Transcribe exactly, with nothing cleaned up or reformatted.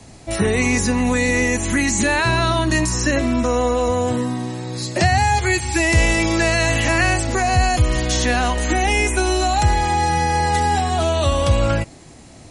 Praising with resounding cymbals. Everything that has breath shall praise